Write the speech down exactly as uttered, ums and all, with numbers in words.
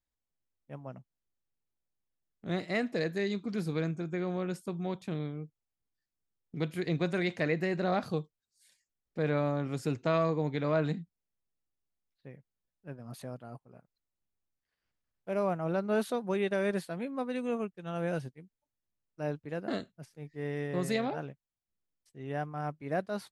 Bien bueno. Eh, entrete, yo encuentro súper entrete como el stop motion. Encuentro, encuentro que es caleta de trabajo, pero el resultado como que lo vale. Sí, es demasiado trabajo, la verdad. Pero bueno, hablando de eso, voy a ir a ver esa misma película porque no la veo hace tiempo, la del pirata. Así ¿Cómo se que llama? dale. Se llama Piratas